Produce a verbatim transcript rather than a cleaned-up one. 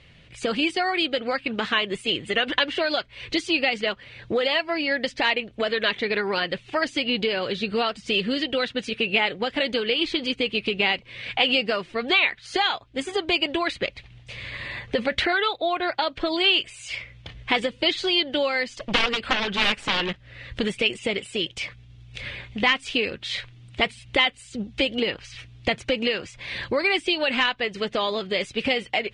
So he's already been working behind the scenes. And I'm, I'm sure, look, just so you guys know, whenever you're deciding whether or not you're going to run, the first thing you do is you go out to see whose endorsements you can get, what kind of donations you think you can get, and you go from there. So this is a big endorsement. The Fraternal Order of Police has officially endorsed Delegate Carl Jackson for the state Senate seat. That's huge. That's that's big news. That's big news. We're going to see what happens with all of this because